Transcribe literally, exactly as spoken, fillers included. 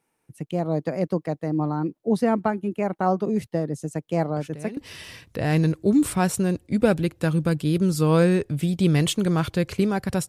Sä kerroit jo etukäteen, me ollaan useampaankin kertaa oltu yhteydessä, sä kerroit. Der einen umfassenden Überblick darüber geben soll, wie die menschengemachte Klimakatastrophe